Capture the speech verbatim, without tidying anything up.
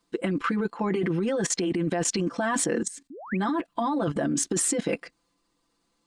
and pre-recorded real estate investing classes, not all of them specific.